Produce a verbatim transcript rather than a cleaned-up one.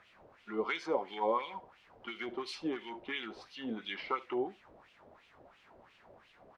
Le réservoir devait aussi évoquer le style des châteaux